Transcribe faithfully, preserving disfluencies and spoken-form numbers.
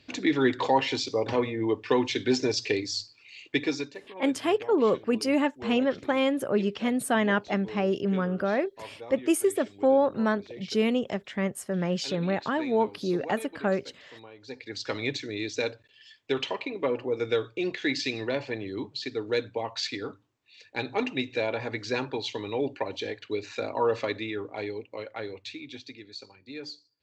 to be very cautious about how you approach a business case because the technology And take a look. adoption We do will have will payment actually plans, or you can impact sign up and pay multiple in one pillars go. of But value this is a creation within four an month organization. journey of And let transformation me where I explain walk those. So you what as I a would coach. expect from my executives coming into me is that they're talking about whether they're increasing revenue, see the red box here, and underneath that, I have examples from an old project with uh, R F I D or I O T, just to give you some ideas.